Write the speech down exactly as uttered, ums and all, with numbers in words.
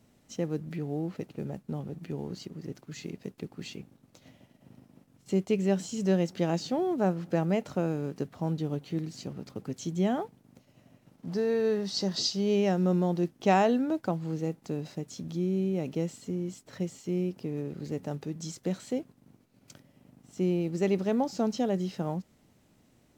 Si à votre bureau, faites-le maintenant à votre bureau. Si vous êtes couché, faites-le couché. Cet exercice de respiration va vous permettre de prendre du recul sur votre quotidien, de chercher un moment de calme quand vous êtes fatigué, agacé, stressé, que vous êtes un peu dispersé. C'est, vous allez vraiment sentir la différence.